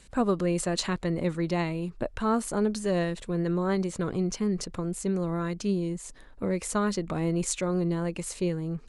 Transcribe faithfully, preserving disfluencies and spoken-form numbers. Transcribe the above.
Probably such happen every day, but pass unobserved when the mind is not intent upon similar ideas, or excited by any strong analogous feeling.